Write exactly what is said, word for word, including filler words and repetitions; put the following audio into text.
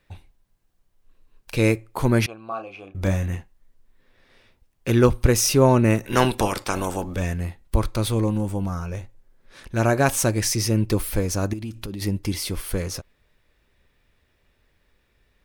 che come c'è il male c'è il bene, e l'oppressione non porta nuovo bene, porta solo nuovo male. La ragazza che si sente offesa ha diritto di sentirsi offesa.